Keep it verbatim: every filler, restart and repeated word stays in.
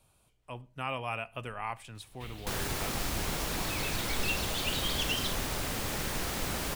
a, not a lot of other options for the Warriors.